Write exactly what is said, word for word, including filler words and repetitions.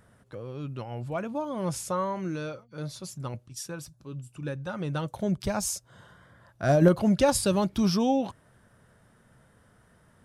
On va aller voir ensemble. Ça, c'est dans Pixel, c'est pas du tout là-dedans, mais dans Chromecast. Euh, le Chromecast se vend toujours